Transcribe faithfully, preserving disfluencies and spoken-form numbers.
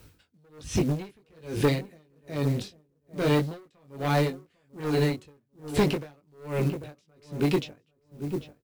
more significant event and, and they need more time away and really need to think about it more and perhaps make some bigger changes. Bigger changes.